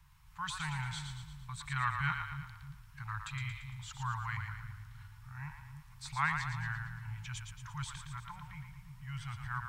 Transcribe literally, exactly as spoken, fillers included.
First thing is, let's get our bit and our T squared away here. All right? It slides in there, and you just twist it. Now, don't be using a hair